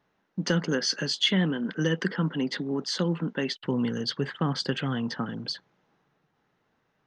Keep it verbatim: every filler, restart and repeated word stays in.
Douglas, as chairman, led the company towards solvent-based formulas with faster drying times.